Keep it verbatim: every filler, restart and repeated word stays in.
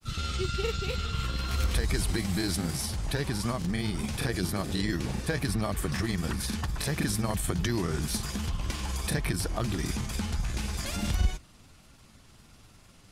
Tech is big business. Tech is not me. Tech is not you. Tech is not for dreamers. Tech is not for doers. Tech is ugly.